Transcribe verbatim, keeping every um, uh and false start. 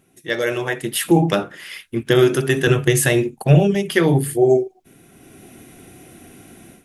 e agora não vai ter desculpa. Então eu tô tentando pensar em como é que eu vou